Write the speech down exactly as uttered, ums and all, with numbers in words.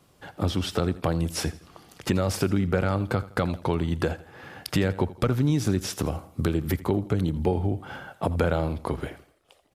A zůstali panici. Ti následují beránka kamkoliv jde. Ti jako první z lidstva byli vykoupeni Bohu a beránkovi.